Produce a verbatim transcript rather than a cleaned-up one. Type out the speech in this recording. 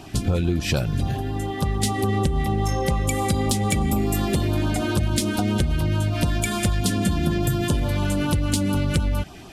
pollution.